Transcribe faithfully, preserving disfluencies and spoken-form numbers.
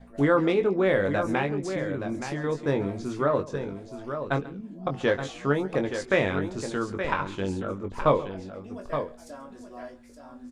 We are made aware that magnitude of material things is relative, and objects shrink and expand to serve the passion of the poet.